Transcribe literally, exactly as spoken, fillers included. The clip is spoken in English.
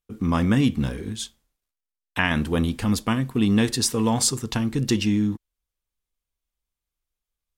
My maid knows. And when he comes back, will he notice the loss of the tankard? Did you